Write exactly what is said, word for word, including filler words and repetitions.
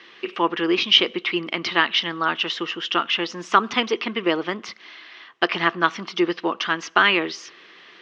straightforward relationship between interaction and larger social structures, and sometimes it can be relevant, but can have nothing to do with what transpires.